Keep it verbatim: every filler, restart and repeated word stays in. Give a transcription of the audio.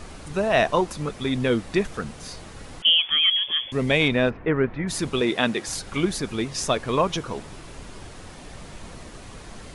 They're ultimately no different. Remain as irreducibly and exclusively psychological.